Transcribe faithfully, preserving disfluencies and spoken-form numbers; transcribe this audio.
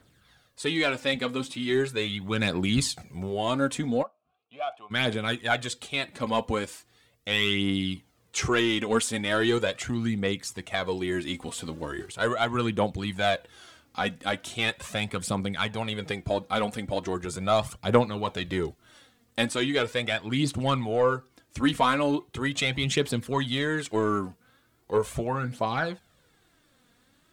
So you got to think of those two years, they win at least one or two more. You have to imagine. I, I just can't come up with a trade or scenario that truly makes the Cavaliers equals to the Warriors. I, I really don't believe that. I, I can't think of something. I don't even think Paul. I don't think Paul George is enough. I don't know what they do, and so you got to think at least one more, three final, three championships in four years, or or four and five.